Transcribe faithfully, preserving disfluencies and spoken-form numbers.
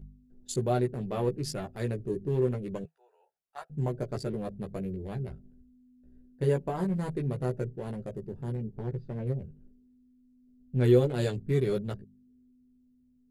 Subalit ang bawat isa ay nagtuturo ng ibang turo at magkakasalungat na paniniwala. Kaya paano natin matatagpuan ang katotohanan para sa ngayon? Ngayon ay ang period na